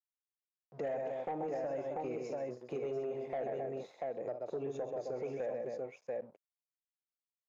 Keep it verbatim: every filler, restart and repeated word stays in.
That homicide case is giving me headaches, the police officer said.